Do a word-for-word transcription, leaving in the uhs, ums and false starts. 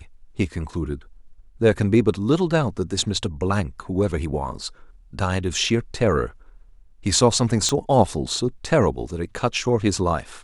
he concluded. There can be but little doubt that this Mister Blank, whoever he was, died of sheer terror. He saw something so awful, so terrible, that it cut short his life.